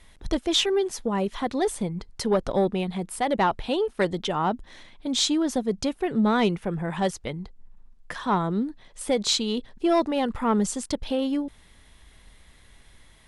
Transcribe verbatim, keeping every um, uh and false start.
But the fisherman's wife had listened to what the old man had said about paying for the job, and she was of a different mind from her husband. "Come," said she, "the old man promises to pay you."